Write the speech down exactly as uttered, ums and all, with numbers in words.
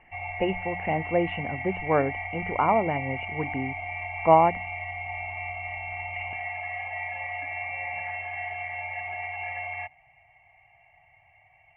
faithful translation of this word into our language would be God